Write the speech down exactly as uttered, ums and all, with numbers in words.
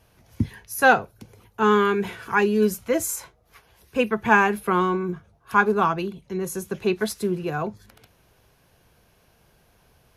So um, I used this paper pad from Hobby Lobby, and this is the Paper Studio.